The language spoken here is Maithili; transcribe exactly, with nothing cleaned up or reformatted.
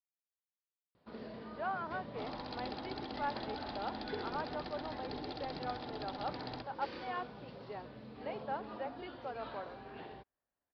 जँ अहाँके मैथिली सिखबाक अछि तऽ अहाँ जँ कोनो मैथिली बैकग्राउंडमे रहब तऽ अपने आप सीख जायब, नहि तऽ प्रैक्टिस करऽ पड़त।